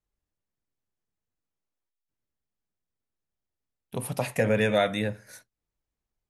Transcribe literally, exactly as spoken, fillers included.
وفتح كباريه بعديها.